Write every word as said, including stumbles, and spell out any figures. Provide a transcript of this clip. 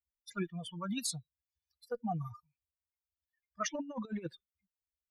стоит он освободиться, стать монахом. Прошло много лет